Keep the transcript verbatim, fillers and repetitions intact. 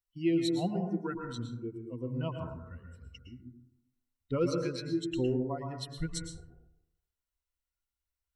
He is only the representative of another, Grey Fletcherby. Does as he is told by his principal.